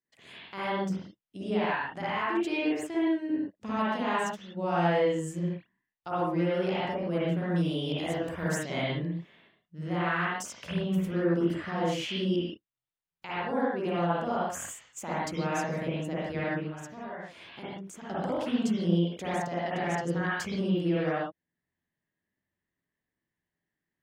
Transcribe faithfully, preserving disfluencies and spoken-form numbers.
And yeah, the Abby Jacobson podcast was a really epic win for me as a person. That came through because she, at work, we get a lot of books sent to us or things that P R V wants to cover. And a book came to me, addressed, addressed as not to me via